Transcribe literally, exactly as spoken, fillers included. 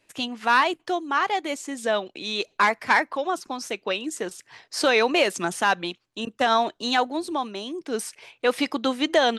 quem vai tomar a decisão e arcar com as consequências sou eu mesma, sabe? Então, em alguns momentos, eu fico duvidando